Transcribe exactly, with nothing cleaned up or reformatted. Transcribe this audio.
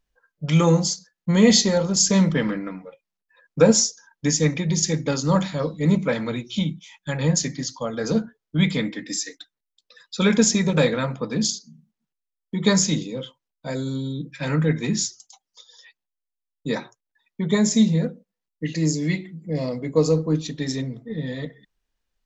loans may share the same payment number. Thus, this entity set does not have any primary key and hence it is called as a weak entity set. So let us see the diagram for this. You can see here, I'll annotate this. Yeah, you can see here it is weak uh, because of which it is in uh,